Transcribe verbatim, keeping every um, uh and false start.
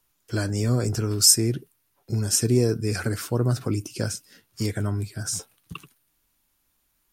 Planeó introducir una serie de reformas políticas y económicas.